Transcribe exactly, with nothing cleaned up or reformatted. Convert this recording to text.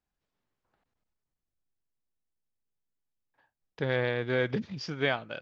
对对对，是这样的。